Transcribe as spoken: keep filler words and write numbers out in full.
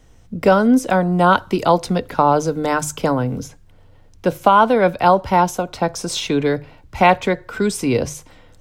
Guns are not the ultimate cause of mass killings. The father of El Paso, Texas shooter Patrick Crusius